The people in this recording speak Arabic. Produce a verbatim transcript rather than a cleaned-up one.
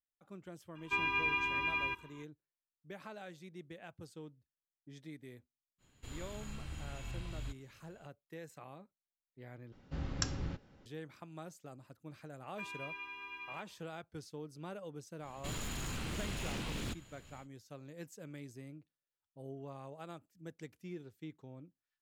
معكم ترانسفورميشن كوتش عماد أبو خليل بحلقة جديدة بأبيسود جديدة. اليوم صرنا بحلقة التاسعة، يعني جاي محمس لأنه حتكون الحلقة العاشرة. عشرة أبيسودز مرقوا بسرعة. ثانك يو على الفيدباك اللي عم يوصلني، اتس اميزنج. وأنا مثل كتير فيكم